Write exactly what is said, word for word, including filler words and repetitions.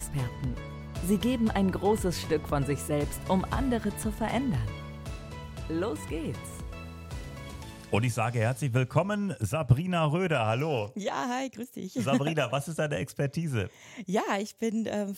Experten. Sie geben ein großes Stück von sich selbst, um andere zu verändern. Los geht's! Und ich sage herzlich willkommen, Sabrina Röder, hallo. Ja, hi, grüß dich. Sabrina, was ist deine Expertise? Ja, ich bin äh,